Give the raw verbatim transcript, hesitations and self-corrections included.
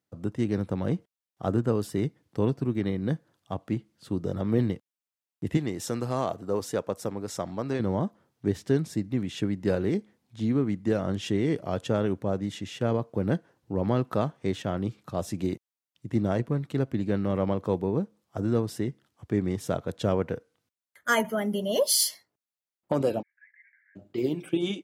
පද්ධතිය ගැන තමයි අද දවසේ තොරතුරු ගෙන එන්න අපි සූදානම් වෙන්නේ. ඉතින් ඒ සඳහා අද දවසේ අපත් සමග සම්බන්ධ වෙනවා වෙස්ටර්න් සිඩ්නි විශ්වවිද්‍යාලයේ ජීව විද්‍යා අංශයේ ආචාර්ය උපාධි ශිෂ්‍යාවක් වන රමල්කා හේෂානි කාසිගේ. ඉතින් ආයිපන් කියලා පිළිගන්නවා රමල්කා ඔබව අද දවසේ අපේ මේ සාකච්ඡාවට. ආයිපන් දිනේෂ්. හොඳයි. ඩේන්ට්‍රී